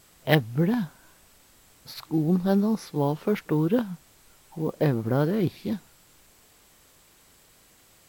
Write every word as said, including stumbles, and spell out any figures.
Evle. Skoene hennes var for store, og evla røyke.